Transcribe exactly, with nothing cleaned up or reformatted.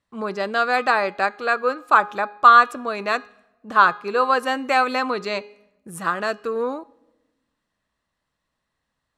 म्हज्या नव्या डायटाक लागून फाटल्या पांच म्हयन्यांत धा किलो वजन देंवलें म्हजें, जाणा तूं?